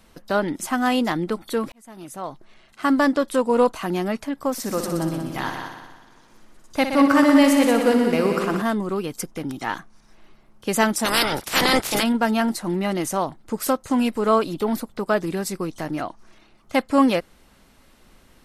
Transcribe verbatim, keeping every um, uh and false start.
던 상하이 남동쪽 해상에서 한반도 쪽으로 방향을 틀 것으로 전망됩니다. 태풍 카눈의 세력은 매우 강함으로 예측됩니다. 기상청은 카눈 진행 방향 정면에서 북서풍이 불어 이동 속도가 느려지고 있다며 태풍 예